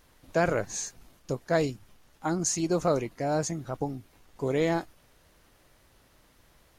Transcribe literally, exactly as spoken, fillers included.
Guitarras Tokai han sido fabricadas en Japón, Corea